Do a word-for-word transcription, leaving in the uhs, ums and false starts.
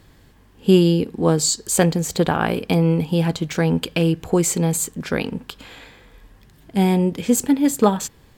He was sentenced to die, and he had to drink a poisonous drink. And he spent his last